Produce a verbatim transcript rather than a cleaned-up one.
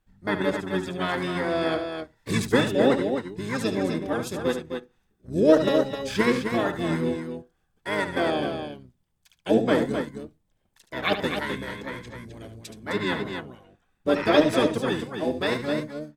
Maybe that's the reason why he, uh, he's been loyal. He is a loyal person, but, but Wardlow, Jade Cargill, and um, Omega, and I think Hangman Page will be one of them too. Maybe I'm wrong. But those are three, Omega,